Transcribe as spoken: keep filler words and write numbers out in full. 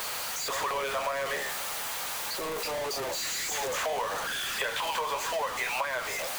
The football in Miami? two thousand four. Yeah, two thousand four in Miami.